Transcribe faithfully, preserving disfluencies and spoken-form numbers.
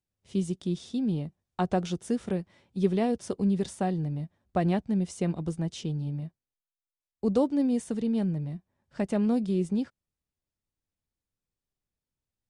Физики и химии, а также цифры являются универсальными, понятными всем обозначениями. Удобными и современными, хотя многие из них